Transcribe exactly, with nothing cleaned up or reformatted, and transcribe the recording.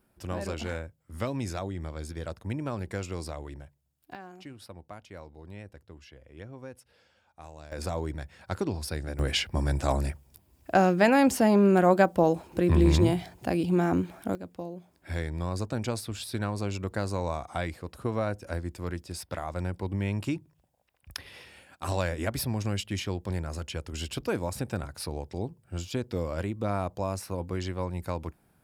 To naozaj, že veľmi zaujímavé zvieratko. Minimálne každého zaujíme. Áno. Či už sa mu páči alebo nie, tak to už je jeho vec, ale zaujíme. Ako dlho sa im venuješ momentálne? Uh, venujem sa im rok a pol približne, mm-hmm. tak ich mám rok a pol. Hej, no a za ten čas už si naozaj dokázala aj ich odchovať, aj vytvoriť tie správené podmienky. Ale ja by som možno ešte išiel úplne na začiatok, že čo to je vlastne ten axolotl? Že je to ryba, plás, obojživelník alebo